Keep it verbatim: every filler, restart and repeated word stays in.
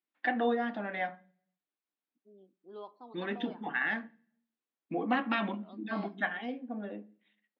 cắt đôi ra cho nó đẹp. Ừ, luộc xong rồi Rồi cắt lấy chục đôi à? quả, mỗi bát ba bốn Ok. ba bốn trái, xong rồi